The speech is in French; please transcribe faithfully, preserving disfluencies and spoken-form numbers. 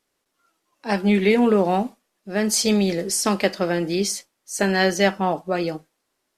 Avenue Léon Laurent, vingt-six mille cent quatre-vingt-dix Saint-Nazaire-en-Royans